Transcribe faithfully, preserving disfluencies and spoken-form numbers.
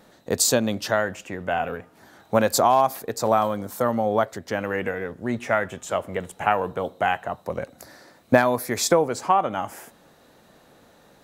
it's sending charge to your battery. When it's off, it's allowing the thermoelectric generator to recharge itself and get its power built back up with it. Now, if your stove is hot enough,